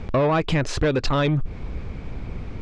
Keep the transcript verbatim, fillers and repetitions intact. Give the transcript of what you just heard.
Oh, I can't spare the time.